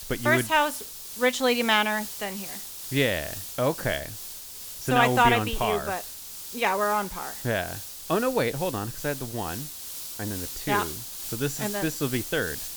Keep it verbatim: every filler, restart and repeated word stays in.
But you First would... house, Rich Lady Manor, then here. Yeah, okay. So, so now I we'll thought I beat par. you, but yeah, we're on par. Yeah. Oh, no, wait, hold on, because I had the one, and then the two. Yeah. So this is then, this will be third.